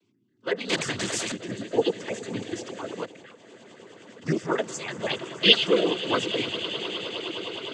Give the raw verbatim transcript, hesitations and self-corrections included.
Let me introduce you to the Old Testament history. You, for example, Israel was a